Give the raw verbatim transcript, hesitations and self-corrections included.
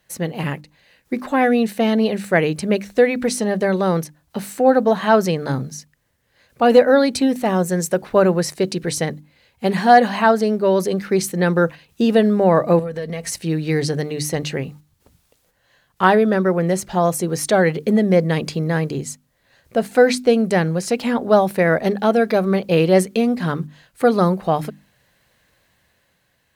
Act, requiring Fannie and Freddie to make thirty percent of their loans affordable housing loans. By the early two thousands, the quota was fifty percent, and H U D housing goals increased the number even more over the next few years of the new century. I remember when this policy was started in the mid nineteen nineties. The first thing done was to count welfare and other government aid as income for loan qualification.